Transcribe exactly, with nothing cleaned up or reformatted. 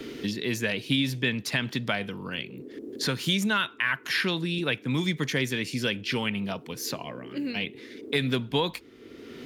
is, is that he's been tempted by the ring. So he's not actually, like, the movie portrays it as he's like joining up with Sauron, mm-hmm. right? In the book,